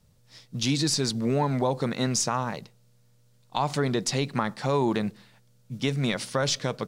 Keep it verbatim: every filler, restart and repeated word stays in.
Jesus' warm welcome inside, offering to take my coat and give me a fresh cup of